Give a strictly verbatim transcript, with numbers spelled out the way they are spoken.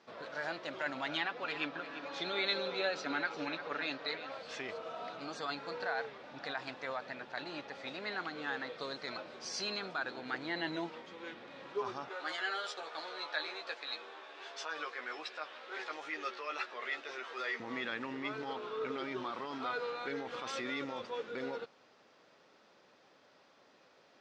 Rezan temprano. Mañana, por ejemplo, si uno viene en un día de semana común y corriente, sí. uno se va a encontrar con que la gente va a tener talit, tefilim en la mañana y todo el tema. Sin embargo, mañana no. Ajá. Mañana no nos colocamos ni talit ni tefilim. ¿Sabes lo que me gusta? Estamos viendo todas las corrientes del judaísmo. Mira, en un mismo, en una misma ronda vemos hasidimos, vemos